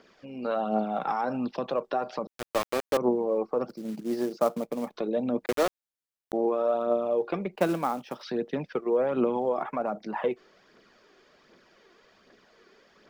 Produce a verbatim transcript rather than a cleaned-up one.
آه، عن فترة بتاعت سنة تسعتاشر وفترة الإنجليزي ساعة ما كانوا محتليننا وكده. و- وكان بيتكلم عن شخصيتين في الرواية، اللي هو أحمد عبد الحي